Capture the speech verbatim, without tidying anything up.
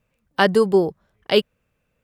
ꯑꯗꯨꯕꯨ ꯑꯩ